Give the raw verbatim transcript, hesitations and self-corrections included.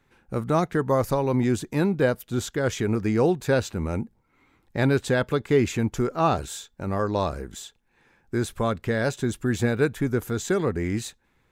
of Doctor Bartholomew's in-depth discussion of the Old Testament and its application to us and our lives. This podcast is presented to the facilities